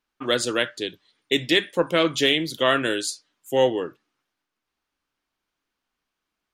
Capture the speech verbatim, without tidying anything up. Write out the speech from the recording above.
resurrected, it did propel James Garner's forward.